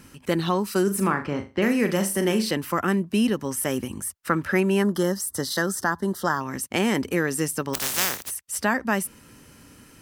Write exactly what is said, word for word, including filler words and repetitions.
Then Whole Foods Market. They're your destination for unbeatable savings. From premium gifts to show-stopping flowers and irresistible desserts. Start by